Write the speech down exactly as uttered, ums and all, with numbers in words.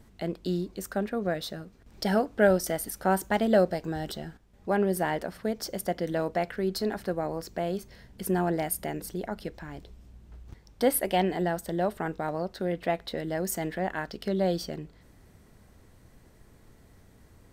and E is controversial. The whole process is caused by the low-back merger, one result of which is that the low-back region of the vowel space is now less densely occupied. This again allows the low front vowel to retract to a low central articulation.